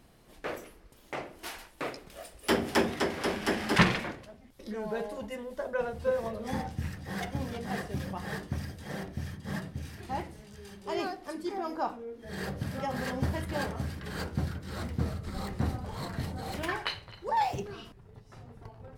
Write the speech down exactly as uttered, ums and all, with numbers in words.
Le bateau démontable à vapeur. Prête ? Allez, un petit peu encore. Regarde, on est presque là. Oui.